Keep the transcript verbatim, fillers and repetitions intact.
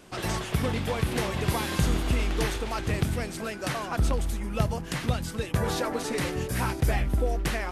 Pretty boy Floyd, the ride the truth king, ghost to my dead friends linger. I toast to you, lover, blunts lit, wish I was here. Cock back, four pounds.